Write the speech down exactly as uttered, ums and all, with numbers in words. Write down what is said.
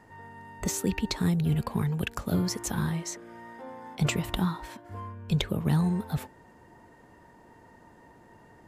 the sleepy time unicorn would close its eyes and drift off into a realm of